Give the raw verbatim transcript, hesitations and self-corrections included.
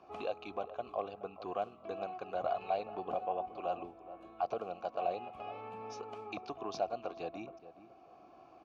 diakibatkan oleh benturan dengan kendaraan lain beberapa waktu lalu. Atau dengan kata lain, itu kerusakan terjadi